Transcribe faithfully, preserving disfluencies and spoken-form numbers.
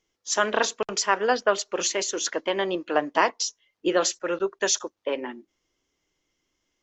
Són responsables dels processos que tenen implantats i dels productes que obtenen.